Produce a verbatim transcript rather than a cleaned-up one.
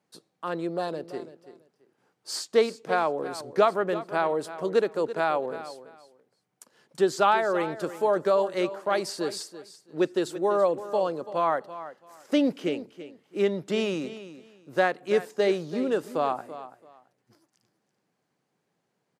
on humanity. State powers, government powers, political powers, desiring to forego a crisis with this world falling apart, thinking, indeed, that if they unify,